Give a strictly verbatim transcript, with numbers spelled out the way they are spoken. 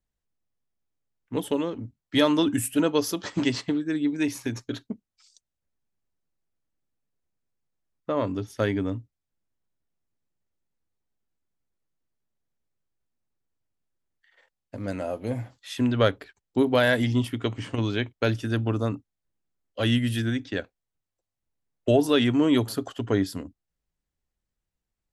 Ama sonra bir anda üstüne basıp geçebilir gibi de hissediyorum. Tamamdır, saygıdan. Hemen abi. Şimdi bak, bu bayağı ilginç bir kapışma olacak. Belki de buradan ayı gücü dedik ya. Boz ayı mı yoksa kutup ayısı mı?